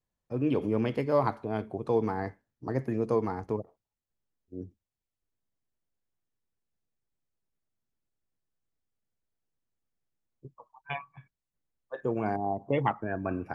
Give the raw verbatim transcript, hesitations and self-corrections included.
ứng dụng vô mấy cái kế hoạch ờ, của tôi mà, marketing của tôi mà tôi. Ừ. Nói chung là kế hoạch là mình